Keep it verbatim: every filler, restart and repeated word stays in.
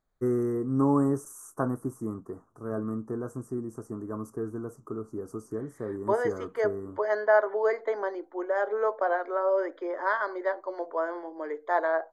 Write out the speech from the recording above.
eh, no es tan eficiente. Realmente la sensibilización, digamos que desde la psicología social se ha Vos decís evidenciado que que pueden dar vuelta y manipularlo para el lado de que, ah, mira cómo podemos molestar a